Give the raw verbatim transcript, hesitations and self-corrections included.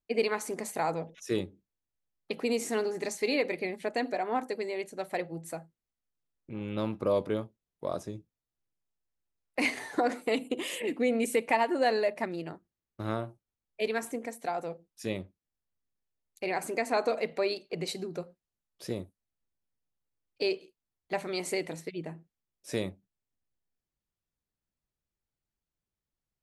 ed è rimasto incastrato. Sì. E quindi si sono dovuti trasferire perché nel frattempo era morto e quindi ha iniziato a fare puzza. Non proprio, quasi. Ok, quindi si è calato dal camino, Ah, è rimasto incastrato, sì, è rimasto incastrato e poi è deceduto sì, e la famiglia si è trasferita. sì.